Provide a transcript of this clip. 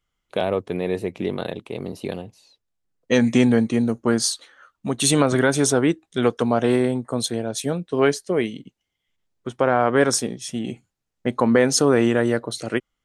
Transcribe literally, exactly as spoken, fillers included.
caro tener ese clima del que mencionas. Entiendo, entiendo. Pues muchísimas gracias, David. Lo tomaré en consideración todo esto y pues para ver si, si me convenzo de ir ahí a Costa Rica.